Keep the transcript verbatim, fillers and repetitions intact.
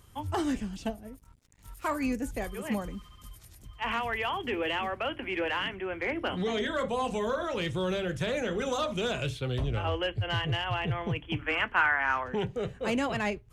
Oh my gosh, hi. How are you this fabulous doing? morning? How are y'all doing? How are both of you doing? I'm doing very well. Well, you're up awful early for an entertainer. We love this. I mean, you know. Oh, listen, I know. I normally keep vampire hours. I know, and I